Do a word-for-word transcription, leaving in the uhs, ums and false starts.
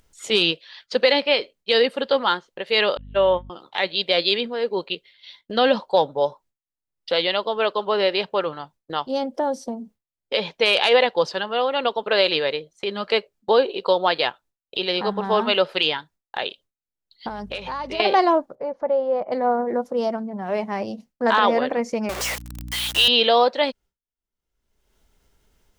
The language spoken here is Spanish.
Sí, supieras que yo disfruto más, prefiero lo allí, de allí mismo de Cookie, no los combos. O sea, yo no compro combos de diez por uno, no. Y entonces, Este, hay varias cosas. Número uno, no compro delivery, sino que voy y como allá. Y le digo, por favor, me ajá. lo frían ahí. Ah, ayer me Este, lo, eh, freí- lo, lo frieron de una vez ahí. Lo ah, trajeron bueno. recién hecho. Y lo otro es